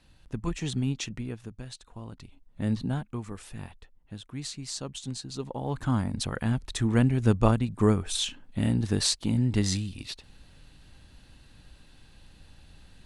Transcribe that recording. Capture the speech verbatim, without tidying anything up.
The butcher's meat should be of the best quality, and not over-fat, as greasy substances of all kinds are apt to render the body gross and the skin diseased.